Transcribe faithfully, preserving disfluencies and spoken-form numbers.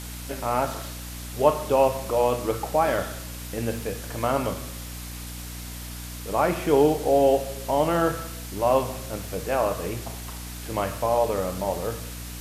asks, what doth God require in the fifth commandment? That I show all honor, love, and fidelity to my father and mother,